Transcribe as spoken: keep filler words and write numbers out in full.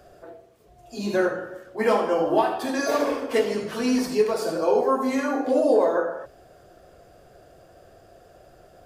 Either we don't know what to do, can you please give us an overview, or